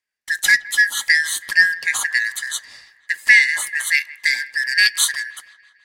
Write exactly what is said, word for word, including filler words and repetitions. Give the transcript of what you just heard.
Detectives face three possibilities. The first is that they had been an accident.